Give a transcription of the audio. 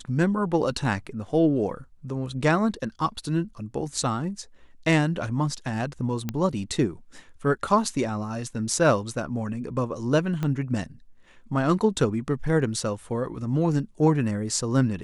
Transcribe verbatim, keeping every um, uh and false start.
memorable attack in the whole war, the most gallant and obstinate on both sides, and, I must add, the most bloody too, for it cost the Allies themselves that morning above eleven hundred men. My Uncle Toby prepared himself for it with a more than ordinary solemnity.